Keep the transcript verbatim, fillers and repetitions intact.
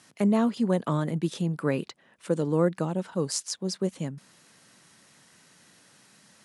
And now he went on and became great, for the Lord God of hosts was with him.